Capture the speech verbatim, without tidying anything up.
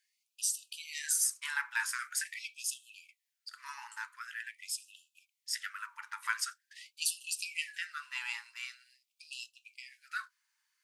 Esto aquí es en la plaza, cerca de la Plaza Bolívar. Es como una cuadra de la Plaza Bolívar. Se llama La Puerta Falsa. Y es un restaurante en donde venden comida típica de Bogotá.